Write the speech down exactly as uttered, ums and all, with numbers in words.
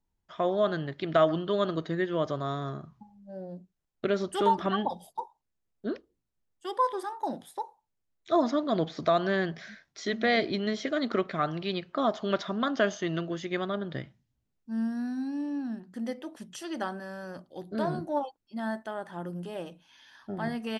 좌우하는 느낌? 나 운동하는 거 되게 좋아하잖아. 어. 그래서 좀 좁아도 밤, 상관없어? 응? 좁아도 상관없어? 어, 상관없어. 나는 집에 음. 있는 시간이 그렇게 안 기니까 정말 잠만 잘 수 있는 곳이기만 하면 돼. 음, 근데 또 구축이 나는 어떤 응, 거냐에 따라 다른 게, 응, 만약에